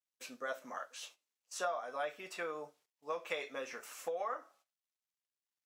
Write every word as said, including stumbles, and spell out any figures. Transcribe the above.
some breath marks. So I'd like you to locate measure four